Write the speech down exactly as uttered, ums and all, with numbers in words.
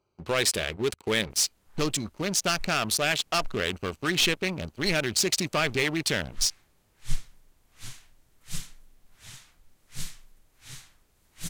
Price tag with Quince. Go to quince.com slash upgrade for free shipping and three hundred sixty-five day returns.